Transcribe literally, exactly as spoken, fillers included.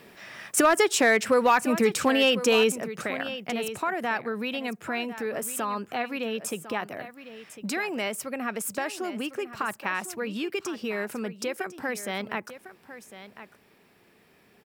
So as a church, we're walking so through twenty-eight church, days of prayer. And as part of that, we're reading and praying through a psalm every day together. During this, we're going to have a special weekly podcast where you get to hear from a different person at